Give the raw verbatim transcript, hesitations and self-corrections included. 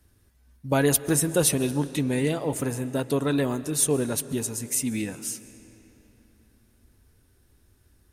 Varias presentaciones multimedia ofrecen datos relevantes sobre las piezas exhibidas.